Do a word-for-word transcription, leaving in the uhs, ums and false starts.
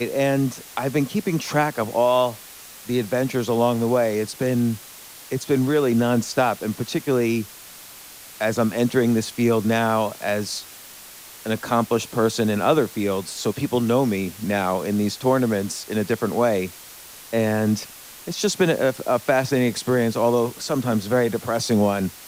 And I've been keeping track of all the adventures along the way. It's been, it's been really nonstop, and particularly as I'm entering this field now as an accomplished person in other fields. So people know me now in these tournaments in a different way. And it's just been a, a fascinating experience, although sometimes very depressing one.